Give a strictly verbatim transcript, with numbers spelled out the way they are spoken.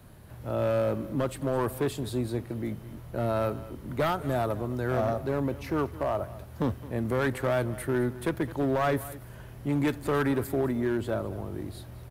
uh, much more efficiencies that can be uh, gotten out of them. They're, uh, a, they're a mature product hmm. and very tried and true. Typical life, you can get thirty to forty years out of one of these.